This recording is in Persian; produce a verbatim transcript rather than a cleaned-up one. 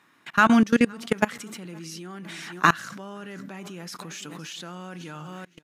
همون جوری بود که وقتی تلویزیون اخبار بدی از کشت و کشتار یا